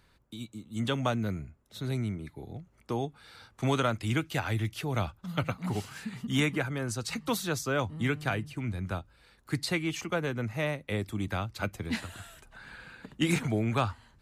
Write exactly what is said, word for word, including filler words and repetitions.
이, 인정받는 선생님이고 또 부모들한테 이렇게 아이를 키워라라고 이 얘기하면서 책도 쓰셨어요. 이렇게 아이 키우면 된다. 그 책이 출간되는 해 애 둘이 다 자퇴를 했다고 합니다. 이게 뭔가